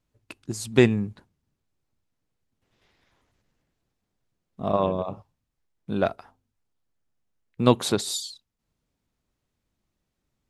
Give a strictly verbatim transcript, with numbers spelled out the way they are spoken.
سبين. اه. لا. نوكسس.